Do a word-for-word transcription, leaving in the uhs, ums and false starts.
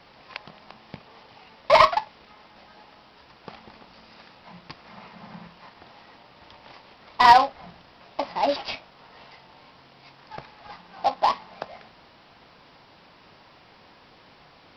Ow. Right.